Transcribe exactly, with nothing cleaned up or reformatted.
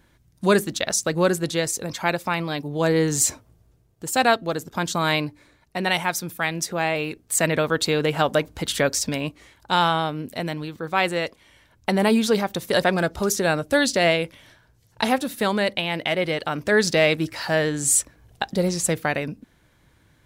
what is the gist? Like, what is the gist? And I try to find, like, what is the setup? What is the punchline? And then I have some friends who I send it over to. They help, like, pitch jokes to me. Um, and then we revise it. And then I usually have to – if I'm going to post it on a Thursday, I have to film it and edit it on Thursday because – did I just say Friday?